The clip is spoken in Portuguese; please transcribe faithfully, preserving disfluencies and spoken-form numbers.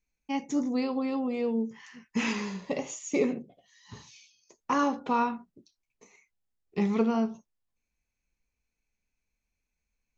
É tudo eu, eu, eu. É sempre. Ah, pá, é verdade.